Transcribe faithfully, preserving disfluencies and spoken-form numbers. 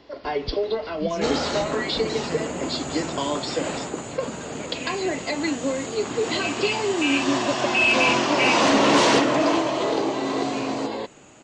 I told her I wanted a strawberry shake instead, and she gets all upset. I heard every word you said. How dare you use the bad word?